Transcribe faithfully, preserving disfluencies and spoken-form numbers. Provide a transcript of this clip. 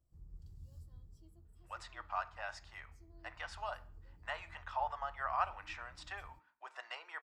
What's in your podcast queue? And guess what? Now you can call them on your auto insurance too with the Name Your